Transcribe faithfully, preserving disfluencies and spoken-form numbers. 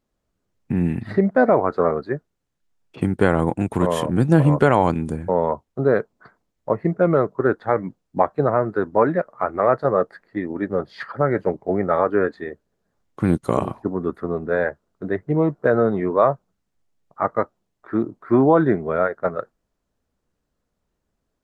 음, 힘 빼라고 하잖아, 그지? 힘 빼라고. 응, 그렇지. 어, 맨날 힘 어, 빼라고 하는데. 어. 근데, 어, 힘 빼면, 그래, 잘 맞기는 하는데, 멀리 안 나가잖아. 특히 우리는 시원하게 좀 공이 나가줘야지. 그런 그러니까, 기분도 드는데, 근데 힘을 빼는 이유가, 아까 그, 그 원리인 거야. 그러니까,